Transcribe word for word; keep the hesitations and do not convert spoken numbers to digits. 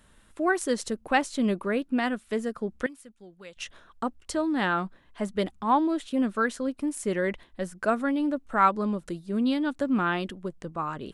force us to question a great metaphysical principle which, up till now, has been almost universally considered as governing the problem of the union of the mind with the body.